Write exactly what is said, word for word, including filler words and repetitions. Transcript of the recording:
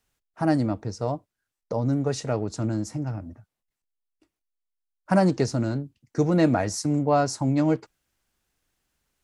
하나님 앞에서 떠는 것이라고 저는 생각합니다. 하나님께서는 그분의 말씀과 성령을